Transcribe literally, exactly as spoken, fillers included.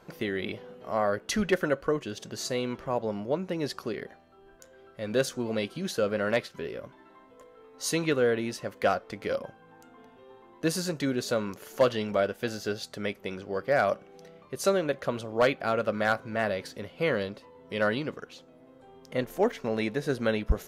theory are two different approaches to the same problem, one thing is clear, and this we will make use of in our next video. Singularities have got to go. This isn't due to some fudging by the physicists to make things work out. It's something that comes right out of the mathematics inherent in our universe. And fortunately, this has many profound